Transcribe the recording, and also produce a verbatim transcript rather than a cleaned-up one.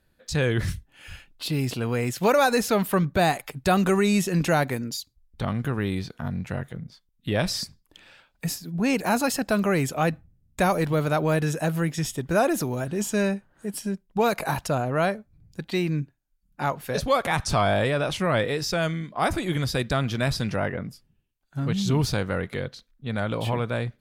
Two. Jeez Louise. What about this one from Beck? Dungarees and Dragons. Dungarees and Dragons. Yes. It's weird. As I said dungarees, I doubted whether that word has ever existed, but that is a word. It's a it's a work attire, right? The jean outfit. It's work attire, yeah, that's right. It's um I thought you were going to say Dungeness and Dragons, um, which is also very good. You know, a little true. holiday.